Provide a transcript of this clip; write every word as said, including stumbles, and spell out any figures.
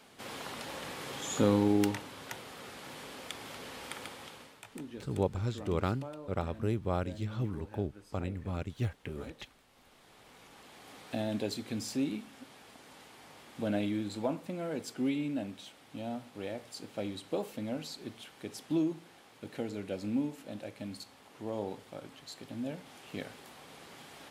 تہٕ وبہس دوران راورٲے واریاہو لُکو پنٕنۍ واریاہ ٹٲٹھۍ. And as you can see, when I use one finger, it's green and yeah, reacts. If I use both fingers, it gets blue. The cursor doesn't move, and I can scroll if I just get in there here.